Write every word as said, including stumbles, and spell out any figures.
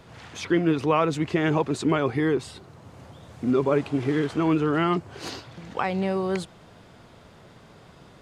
screaming as loud as we can, hoping somebody will hear us. Nobody can hear us, no one's around. I knew it was